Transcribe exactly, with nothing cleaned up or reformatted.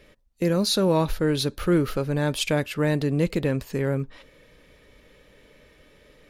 It also offers a proof of an abstract Radon-Nikodym theorem